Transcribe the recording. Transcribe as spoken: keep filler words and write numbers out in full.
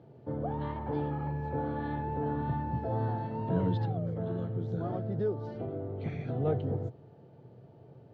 Morris told me where the luck was down. Lucky deuce. Okay, lucky.